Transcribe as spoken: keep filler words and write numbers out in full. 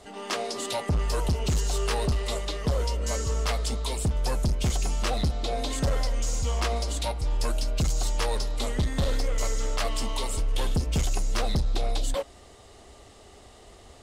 Stop the purple just to start it up. Not, not two cups of purple just to warm it. Stop the purple just to start it up. Not, not two cups of purple just to warm it.